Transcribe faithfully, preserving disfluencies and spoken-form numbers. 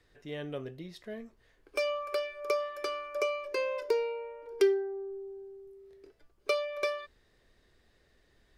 At the end on the D string.